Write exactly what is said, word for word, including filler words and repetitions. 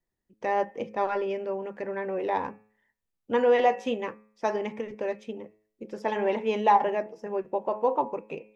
Está- estaba leyendo uno que era una novela, una novela china, o sea, de una escritora china. Entonces la novela es bien larga, entonces voy poco a poco porque